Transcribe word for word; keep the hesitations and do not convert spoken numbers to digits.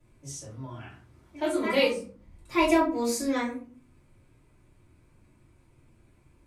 什么啊？他怎么可以？胎教不是吗？